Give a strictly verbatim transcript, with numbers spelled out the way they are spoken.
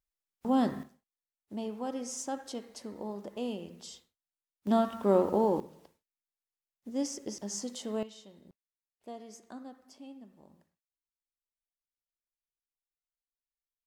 One, may what is subject to old age not grow old. This is a situation that is unobtainable.